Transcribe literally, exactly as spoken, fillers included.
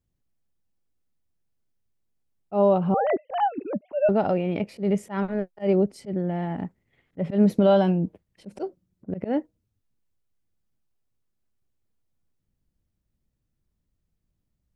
اه هو لسه او يعني اكشلي لسه عامله ري واتش لفيلم اسمه لا لاند. شفته قبل كده؟